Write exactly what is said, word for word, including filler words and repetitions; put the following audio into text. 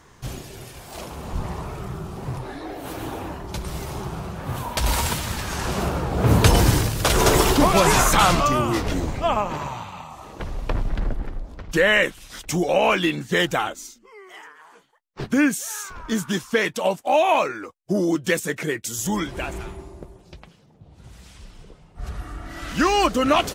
Something with you. Death to all invaders. This is the fate of all who desecrate Zuldasa. You do not